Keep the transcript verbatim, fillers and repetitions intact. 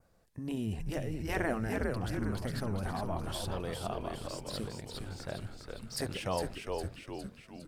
Niin, Jere on ehdottomasti mielestäni, eikö se ollut ihan avaamassa? Se oli ihan avaamassa, se oli niinku sen, sen, sen show.